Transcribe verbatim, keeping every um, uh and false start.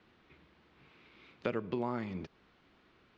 that are blind,